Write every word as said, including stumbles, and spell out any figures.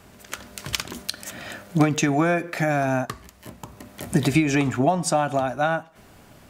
We're going to work uh, the diffuser into one side like that,